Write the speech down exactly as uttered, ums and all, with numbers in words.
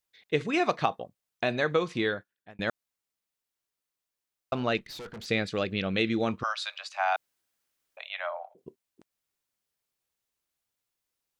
If we have a couple and they're both here and they're some like circumstance where like, you know, maybe one person just has, you know,